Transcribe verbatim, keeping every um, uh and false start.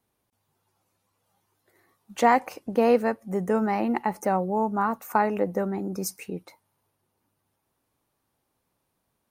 Jack gave up the domain after Walmart filed a domain dispute.